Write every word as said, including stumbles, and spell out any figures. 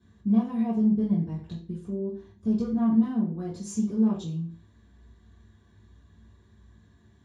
Never having been in Baghdad before, they did not know where to seek a lodging.